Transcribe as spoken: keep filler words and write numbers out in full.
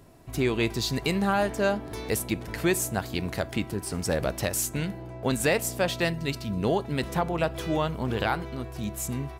theoretischen Inhalte, es gibt Quiz nach jedem Kapitel zum selber testen und selbstverständlich die Noten mit Tabulaturen und Randnotizen